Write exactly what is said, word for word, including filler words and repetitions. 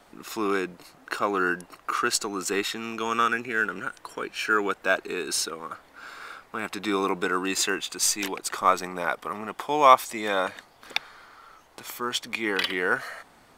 fluid colored crystallization going on in here, and I'm not quite sure what that is, so uh, I might have to do a little bit of research to see what's causing that. But I'm going to pull off the uh, the first gear here.